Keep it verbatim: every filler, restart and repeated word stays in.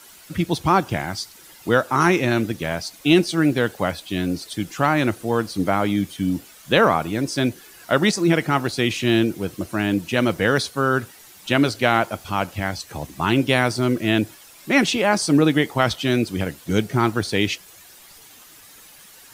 People's Podcast, where I am the guest answering their questions to try and afford some value to their audience. And I recently had a conversation with my friend Gemma Beresford. Gemma's got a podcast called Mindgasm, and man, she asked some really great questions. We had a good conversation.